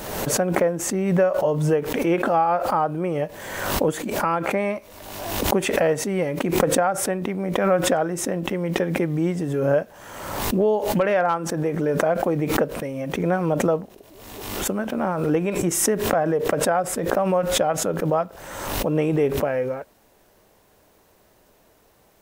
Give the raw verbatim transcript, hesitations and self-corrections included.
person can see the object, एक आदमी है उसकी आँखें कुछ ऐसी हैं कि पचास सेंटीमीटर और चालीस सेंटीमीटर के बीच जो है वो बड़े आराम से देख लेता है, कोई दिक्कत नहीं है, ठीक ना, मतलब समझ रहे ना। लेकिन इससे पहले पचास से कम और चार सौ के बाद वो नहीं देख पाएगा।